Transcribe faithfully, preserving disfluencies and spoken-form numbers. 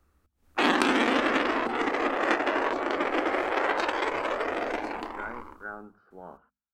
Giant ground sloth.